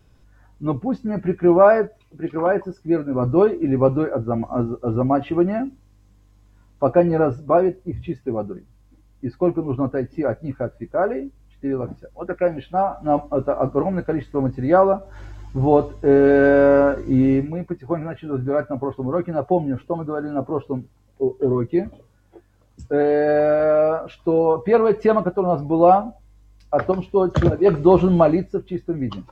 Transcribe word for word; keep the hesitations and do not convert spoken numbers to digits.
Но пусть не прикрывает, прикрывается скверной водой или водой от, зам, от замачивания, пока не разбавит их чистой водой. И сколько нужно отойти от них, от фекалий? четыре локтя. Вот такая мишна, нам это огромное количество материала. Вот, э, и мы потихоньку начали разбирать на прошлом уроке. Напомню, что мы говорили на прошлом уроке. Э, что первая тема, которая у нас была, о том, что человек должен молиться в чистом виде.